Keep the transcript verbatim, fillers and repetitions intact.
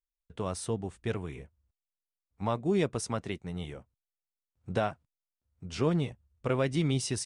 эту особу впервые. Могу я посмотреть на нее? Да. Джонни, проводи миссис